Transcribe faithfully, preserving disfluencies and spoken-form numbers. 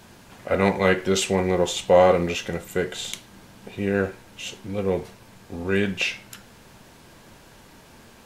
I don't like this one little spot. I'm just going to fix here, just a little ridge.